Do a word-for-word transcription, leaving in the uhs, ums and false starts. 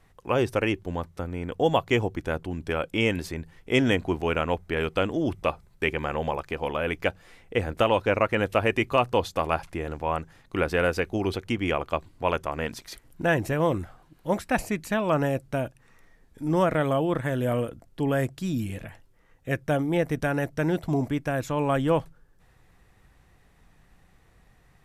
lajista riippumatta, niin oma keho pitää tuntea ensin, ennen kuin voidaan oppia jotain uutta tekemään omalla keholla. Eli eihän taloa rakenneta heti katosta lähtien, vaan kyllä siellä se kuuluisa kivijalka valetaan ensiksi. Näin se on. Onko tässä sitten sellainen, että nuorella urheilijalla tulee kiire? Että mietitään, että nyt mun pitäisi olla jo